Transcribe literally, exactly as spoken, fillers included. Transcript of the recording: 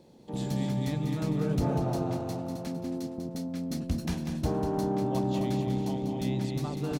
Watching his mother